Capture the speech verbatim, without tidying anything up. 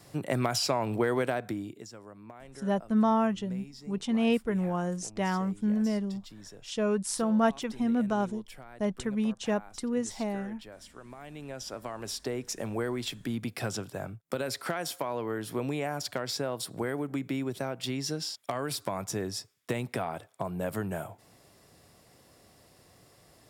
And my song, Where Would I Be, is a reminder so that the margin, which an apron was down from the middle, showed so much of him above it that to reach up to his hair, reminding us of our mistakes and where we should be because of them. But as Christ followers, when we ask ourselves, where would we be without Jesus? Our response is, thank God, I'll never know.